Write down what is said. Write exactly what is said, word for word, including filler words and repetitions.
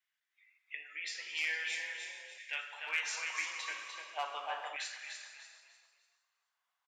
In recent years, the Coisque-Breton Elementary School